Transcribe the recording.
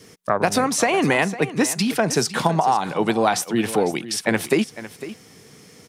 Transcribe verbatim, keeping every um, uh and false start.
Robert That's what I'm saying, man. Like, this defense has come on over the last three to four weeks. And if they